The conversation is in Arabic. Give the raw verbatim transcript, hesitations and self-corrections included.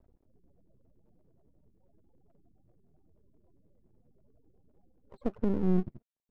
شكرا.